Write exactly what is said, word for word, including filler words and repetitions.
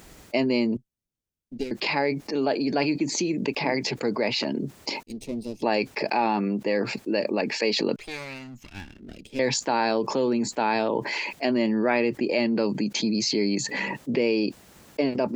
and then their character, like you, like you can see the character progression in terms of like um their like facial appearance, um, like hairstyle, clothing style, and then right at the end of the T V series, they end up